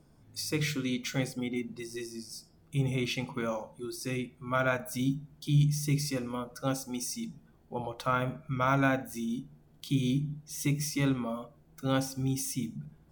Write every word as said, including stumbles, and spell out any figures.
sexually transmitted diseases. In Haitian Creole, you say maladie qui sexuellement transmissible. One more time, maladie qui sexuellement transmissible.